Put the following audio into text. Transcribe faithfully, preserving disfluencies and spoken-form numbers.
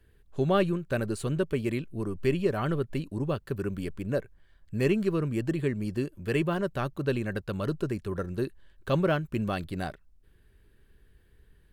ஹுமாயூன் தனது சொந்தப் பெயரில் ஒரு பெரிய இராணுவத்தை உருவாக்க விரும்பிய பின்னர், நெருங்கி வரும் எதிரிகள் மீது விரைவான தாக்குதலை நடத்த மறுத்ததைத் தொடர்ந்து கம்ரான் பின்வாங்கினார்.